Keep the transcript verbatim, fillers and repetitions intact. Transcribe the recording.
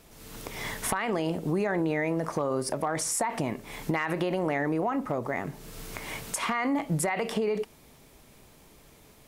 Finally, we are nearing the close of our second Navigating Laramie One program. ten dedicated